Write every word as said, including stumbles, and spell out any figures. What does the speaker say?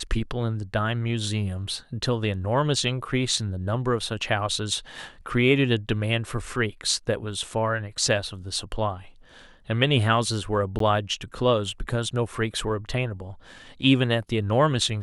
people in the dime museums until the enormous increase in the number of such houses created a demand for freaks that was far in excess of the supply. And many houses were obliged to close because no freaks were obtainable, even at the enormous increase